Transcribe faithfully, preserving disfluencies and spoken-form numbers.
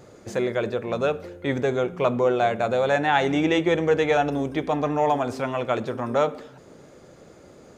ിൽ കളിച്ചിട്ടുള്ളത് വിവിധ ക്ലബ്ബുകളിലായിട്ട്. അതേപോലെ തന്നെ ഐ ലീഗിലേക്ക് വരുമ്പോഴത്തേക്ക് ഏതാണ്ട് നൂറ്റി പന്ത്രണ്ടോളം മത്സരങ്ങൾ കളിച്ചിട്ടുണ്ട്.